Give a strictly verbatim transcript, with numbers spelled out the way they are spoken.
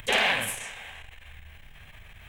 Dance!